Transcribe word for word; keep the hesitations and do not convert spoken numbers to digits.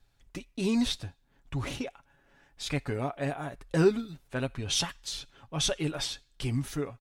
Det eneste, du her skal gøre, er at adlyde, hvad der bliver sagt, og så ellers gennemføre